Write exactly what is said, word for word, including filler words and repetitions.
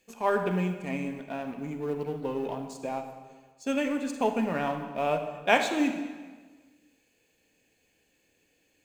It's hard to maintain, and we were a little low on staff, so they were just helping around. Uh, actually,